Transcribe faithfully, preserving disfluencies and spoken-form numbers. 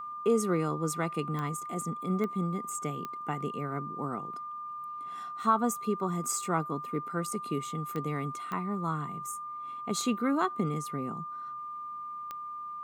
Israel was recognized as an independent state by the Arab world. Hava's people had struggled through persecution for their entire lives. As she grew up in Israel,